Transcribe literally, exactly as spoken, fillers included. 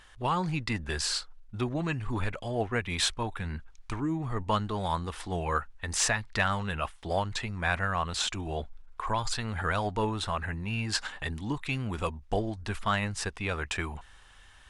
While he did this, the woman who had already spoken threw her bundle on the floor and sat down in a flaunting manner on a stool, crossing her elbows on her knees and looking with a bold defiance at the other two.